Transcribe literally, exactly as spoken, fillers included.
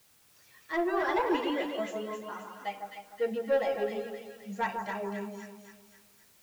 I don't know, I like reading like personal stuff, like when people like really write diaries.